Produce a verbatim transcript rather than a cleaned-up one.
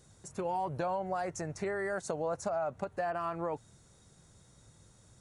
To all dome lights interior, so let's uh, put that on real quick.